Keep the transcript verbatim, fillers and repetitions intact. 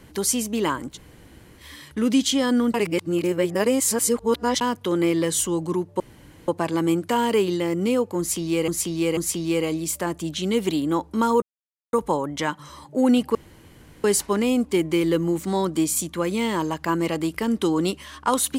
si sbilancia. L'U D C annuncia che Nireveidaressa si è lasciato nel suo gruppo parlamentare il neoconsigliere consigliere, consigliere agli Stati ginevrino Mauro Poggia, unico esponente del Mouvement des Citoyens alla Camera dei Cantoni, auspicato